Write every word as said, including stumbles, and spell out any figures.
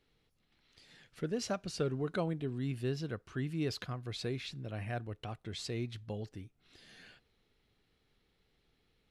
For this episode, we're going to revisit a previous conversation that I had with Doctor Sage Bolte.